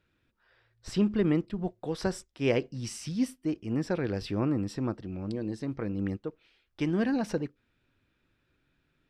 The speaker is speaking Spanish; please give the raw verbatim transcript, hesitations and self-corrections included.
Simplemente hubo cosas que a- hiciste en esa relación, en ese matrimonio, en ese emprendimiento, que no eran las adecuadas